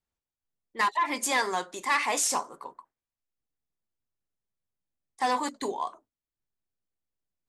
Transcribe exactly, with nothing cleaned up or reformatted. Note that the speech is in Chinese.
哪怕是见了比它还小的狗狗，它都会躲。